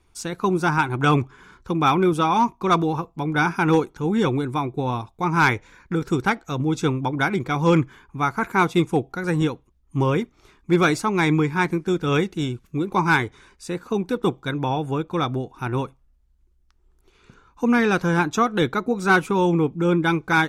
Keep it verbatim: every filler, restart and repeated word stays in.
sẽ không gia hạn hợp đồng. Thông báo nêu rõ câu lạc bộ bóng đá Hà Nội thấu hiểu nguyện vọng của Quang Hải được thử thách ở môi trường bóng đá đỉnh cao hơn và khát khao chinh phục các danh hiệu mới. Vì vậy, sau ngày mười hai tháng tư tới thì Nguyễn Quang Hải sẽ không tiếp tục gắn bó với câu lạc bộ Hà Nội. Hôm nay là thời hạn chót để các quốc gia châu Âu nộp đơn đăng cai